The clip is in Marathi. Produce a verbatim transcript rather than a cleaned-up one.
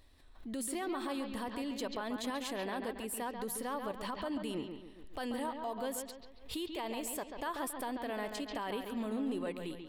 दुसऱ्या महायुद्धातील जपानच्या शरणागतीचा दुसरा वर्धापन दिन पंधरा ऑगस्ट ही त्याने सत्ता हस्तांतरणाची तारीख म्हणून निवडली.